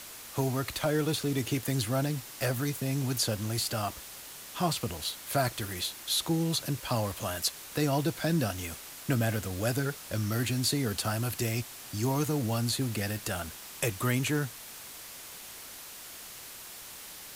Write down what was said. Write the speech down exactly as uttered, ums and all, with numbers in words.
who work tirelessly to keep things running, everything would suddenly stop. Hospitals, factories, schools, and power plants, they all depend on you. No matter the weather, emergency, or time of day, you're the ones who get it done. At Grainger,